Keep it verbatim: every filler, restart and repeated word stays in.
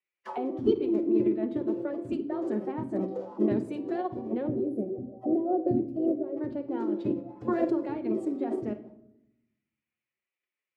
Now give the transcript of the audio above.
And keeping it muted until the front seat belts are fastened. No seatbelt, no music. Malibu Teen Driver Technology. Parental guidance suggested.